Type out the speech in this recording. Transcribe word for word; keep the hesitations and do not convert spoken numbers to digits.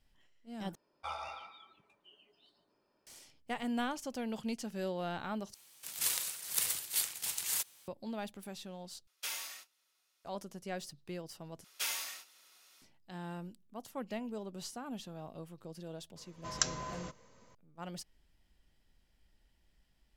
Ja. Ja, ja, en naast dat er nog niet zoveel uh, aandacht voor onderwijsprofessionals, altijd het juiste beeld van wat. Uh, wat voor denkbeelden bestaan er zowel over cultureel responsief lesgeven en waarom is